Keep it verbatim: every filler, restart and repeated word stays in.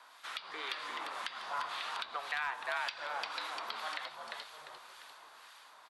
บีบลงได้ได้ได้